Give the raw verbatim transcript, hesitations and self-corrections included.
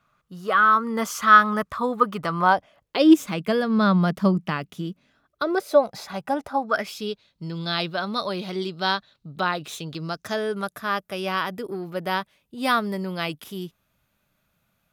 ꯌꯥꯝꯅ ꯁꯥꯡꯅ ꯊꯧꯕꯒꯤꯗꯃꯛ ꯑꯩ ꯁꯥꯏꯀꯜ ꯑꯃ ꯃꯊꯧ ꯇꯥꯈꯤ, ꯑꯃꯁꯨꯡ ꯁꯥꯏꯀꯜ ꯊꯧꯕ ꯑꯁꯤ ꯅꯨꯡꯉꯥꯏꯕ ꯑꯃ ꯑꯣꯏꯍꯜꯂꯤꯕ ꯕꯥꯏꯛꯁꯤꯡꯒꯤ ꯃꯈꯜ ꯃꯈꯥ ꯀꯌꯥ ꯑꯗꯨ ꯎꯕꯗ ꯌꯥꯝꯅ ꯅꯨꯡꯉꯥꯏꯈꯤ꯫